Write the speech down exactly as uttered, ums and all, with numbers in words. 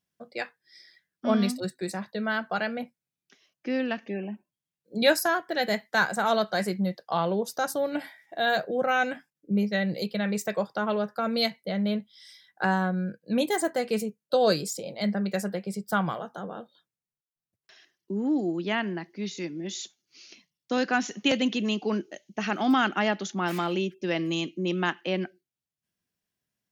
ja onnistuisi mm. pysähtymään paremmin. Kyllä, kyllä. Jos sä ajattelet, että sä aloittaisit nyt alusta sun ö, uran, miten ikinä mistä kohtaa haluatkaan miettiä, niin äm, mitä sä tekisit toisin? Entä mitä sä tekisit samalla tavalla? Uu, jännä kysymys. Toi kans tietenkin niin kun tähän omaan ajatusmaailmaan liittyen, niin, niin mä en